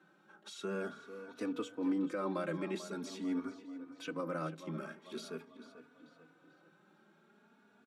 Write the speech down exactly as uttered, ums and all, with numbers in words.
se těmto vzpomínkám a reminiscencím třeba vrátíme, že se